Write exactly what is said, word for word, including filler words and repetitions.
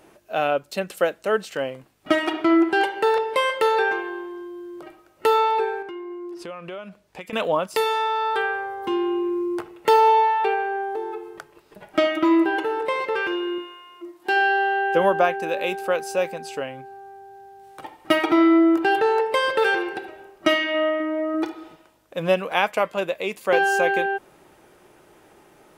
uh, tenth fret third string. See what I'm doing? Picking it once. Then we're back to the eighth fret second string. And then after I play the eighth fret second,